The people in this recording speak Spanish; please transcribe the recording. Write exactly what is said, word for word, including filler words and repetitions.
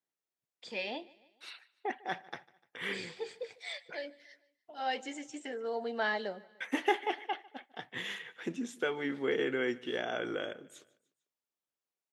¿Qué? Ay, oye, ese chiste estuvo muy malo. Oye, está muy bueno, ¿de qué hablas?